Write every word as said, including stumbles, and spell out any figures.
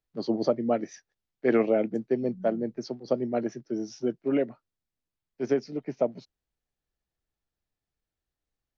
no somos animales, pero realmente mentalmente somos animales, entonces ese es el problema. Entonces eso es lo que estamos